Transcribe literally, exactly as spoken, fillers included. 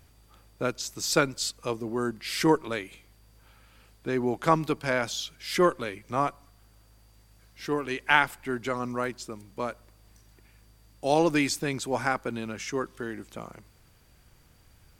That's the sense of the word shortly. They will come to pass shortly, not shortly after John writes them, but all of these things will happen in a short period of time.